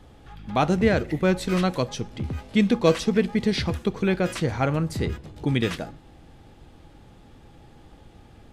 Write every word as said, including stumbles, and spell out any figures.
বাধা দেওয়ার উপায় ছিল না কচ্ছপটি, কিন্তু কচ্ছপের পিঠে শক্ত খোলের কাছে হার মানছে কুমিরের দাঁত।